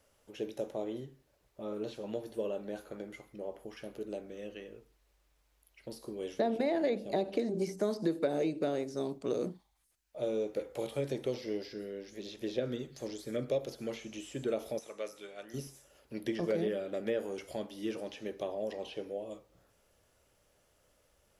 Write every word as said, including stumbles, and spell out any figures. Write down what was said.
Donc j'habite à Paris. Euh, là, j'ai vraiment envie de voir la mer quand même, genre me rapprocher un peu de la mer et euh, je pense que ouais, je, Ta je mère vais est bien. à quelle distance de Paris, par exemple? Euh, bah, pour être honnête avec toi, je, je, je vais, j'y vais jamais. Enfin, je sais même pas parce que moi, je suis du sud de la France à la base de à Nice. Donc dès que je veux Ok. aller à la mer, euh, je prends un billet, je rentre chez mes parents, je rentre chez moi.